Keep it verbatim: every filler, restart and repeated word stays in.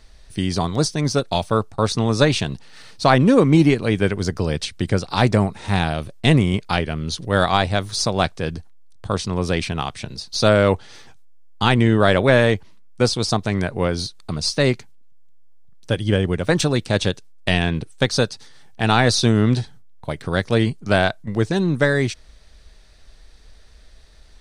fees on listings that offer personalization. So I knew immediately that it was a glitch because I don't have any items where I have selected personalization options. So I knew right away this was something that was a mistake, that eBay would eventually catch it and fix it. And I assumed, quite correctly, that within very